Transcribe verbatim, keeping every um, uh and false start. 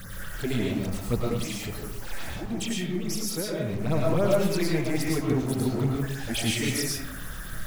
Клиент, подписчик. Будучи людьми социальными, нам важно взаимодействовать друг с другом, ощущать